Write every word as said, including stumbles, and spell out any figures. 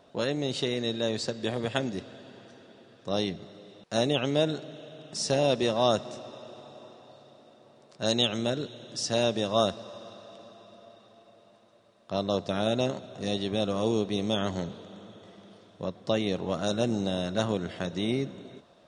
وإن من شيء إلا يسبح بحمده. طيب، أن اعمل سابغات، أن اعمل سابغات. قال الله تعالى: يا جبال أوبي معهم والطير وألنا له الحديد